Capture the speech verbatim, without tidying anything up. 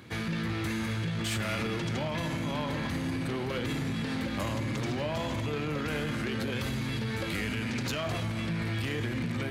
Try to walk away on the water every day. Getting dark, getting late.